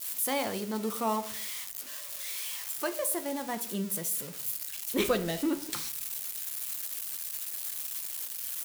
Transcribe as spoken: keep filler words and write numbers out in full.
chce, jednoducho. Poďme sa venovať incestu. Poďme.